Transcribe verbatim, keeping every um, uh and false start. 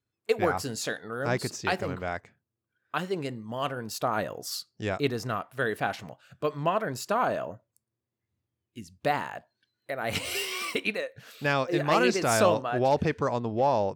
It yeah. works in certain rooms. I could see it I coming think, back. I think in modern styles, yeah. it is not very fashionable. But modern style is bad, and I hate it. Now, in I modern style, so wallpaper on the wall